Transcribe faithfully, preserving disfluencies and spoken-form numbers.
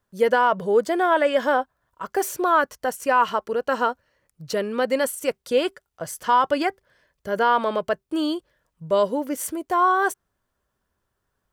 यदा भोजनालयः अकस्मात् तस्याः पुरतः जन्मदिनस्य केक् अस्थापयत् तदा मम पत्नी बहु विस्मिता।